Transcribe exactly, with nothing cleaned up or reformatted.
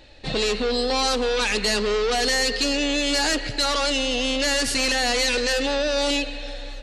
يخلف الله وعده ولكن أكثر الناس لا يعلمون